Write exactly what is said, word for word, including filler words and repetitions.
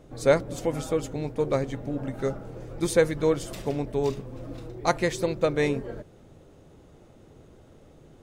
certo? Dos professores como um todo da rede pública, dos servidores como um todo. A questão também